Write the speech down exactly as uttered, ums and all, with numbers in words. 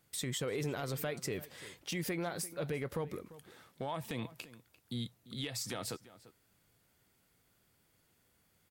so it isn't as effective. Do you think that's a bigger problem? Well, I think y- yes is the answer.